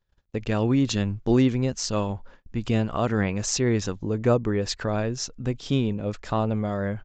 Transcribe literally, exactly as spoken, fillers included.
The Galwegian, believing it so, began uttering a series of lugubrious cries, the keen of Connemara.